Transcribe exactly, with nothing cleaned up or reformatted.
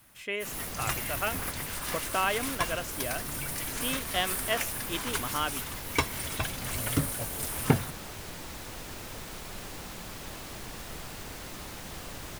स्थापितः कोट्टायं नगरस्य C M S इति महाविद्यालयः